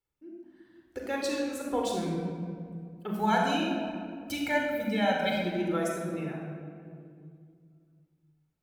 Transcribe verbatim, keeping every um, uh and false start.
Така че да започнем. Влади, ти как видя две хиляди и двадесета година?